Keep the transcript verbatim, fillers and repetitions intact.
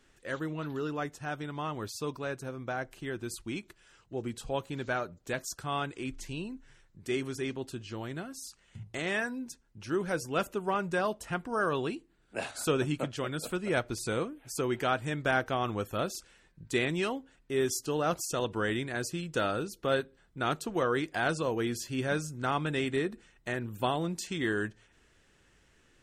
Everyone really liked having him on. We're so glad to have him back here this week. We'll be talking about DexCon eighteen. Dave was able to join us. And Drew has left the Rondell temporarily so that he could join us for the episode. So we got him back on with us. Daniel is still out celebrating, as he does, but not to worry. As always, he has nominated and volunteered